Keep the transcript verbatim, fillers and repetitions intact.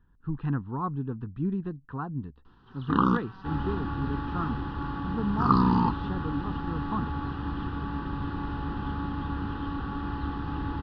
who can have robbed it of the beauty that gladdened it, of the grace and gaiety that charmed it, of the modesty that shed a lustre upon it?